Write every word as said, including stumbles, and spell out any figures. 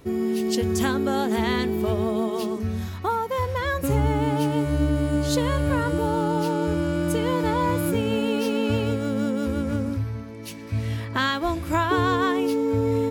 should tumble and fall. All the mountains should crumble to the sea. I won't cry.